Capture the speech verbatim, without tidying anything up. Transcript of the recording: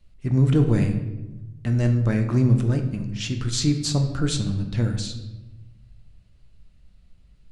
It moved away, and then, by a gleam of lightning, she perceived some person on the terrace.